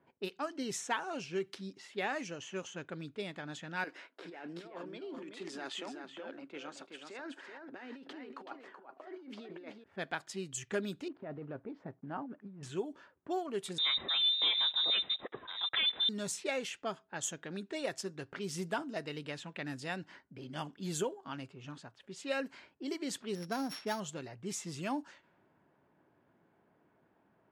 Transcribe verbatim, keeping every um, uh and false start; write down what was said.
Et un des sages qui siège sur ce comité international qui a nommé l'utilisation de l'intelligence artificielle, ben, il est québécois. Olivier Blais fait partie du comité qui a développé cette norme I S O pour l'utilisation. Il ne siège pas à ce comité à titre de président de la délégation canadienne des normes I S O en intelligence artificielle. Il est vice-président en sciences de la décision.